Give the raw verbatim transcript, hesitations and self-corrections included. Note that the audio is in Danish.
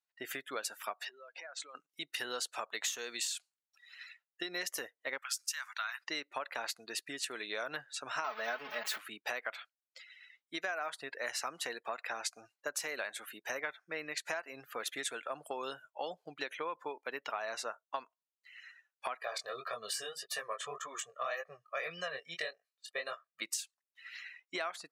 Det fik du altså fra Peder Kærslund i Peders Public Service. Det næste, jeg kan præsentere for dig, det er podcasten Det Spirituelle Hjørne, som har verden af Sofie Packard. I hvert afsnit af samtale-podcasten, der taler en Sofie Packard med en ekspert inden for et spirituelt område, og hun bliver klogere på, hvad det drejer sig om. Podcasten er udkommet siden september to tusind og atten, og emnerne i den spænder vidt. I afsnit